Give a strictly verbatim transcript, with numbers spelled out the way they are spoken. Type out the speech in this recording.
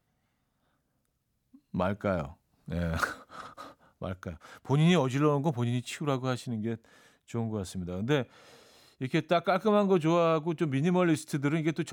말까요? 네. 말까요? 본인이 어지러운 거 본인이 치우라고 하시는 게 좋은 것 같습니다. 근데 이렇게 딱 깔끔한 거 좋아하고 좀 미니멀리스트들은 이게 또